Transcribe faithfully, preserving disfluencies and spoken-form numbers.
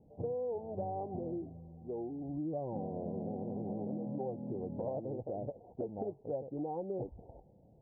Stand on me so long. There's more to it, boy. Let's fix that, you know what I mean?